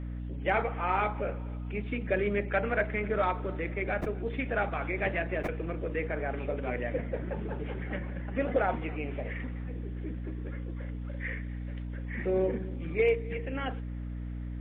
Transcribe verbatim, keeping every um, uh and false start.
जब आप किसी गली में कदम रखेंगे और आपको देखेगा तो उसी तरह भागेगा जैसे हजरत उमर को देखकर घर में कल भाग जाएगा। बिल्कुल आप यकीन करें। तो ये इतना